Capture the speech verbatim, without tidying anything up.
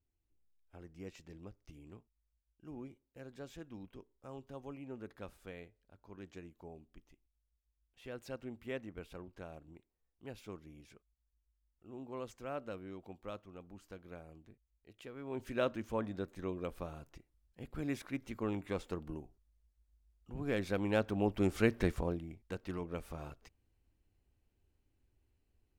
Alle dieci del mattino lui era già seduto a un tavolino del caffè a correggere i compiti. Si è alzato in piedi per salutarmi, mi ha sorriso. Lungo la strada avevo comprato una busta grande e ci avevo infilato i fogli dattilografati e quelli scritti con inchiostro blu. Lui ha esaminato molto in fretta i fogli dattilografati.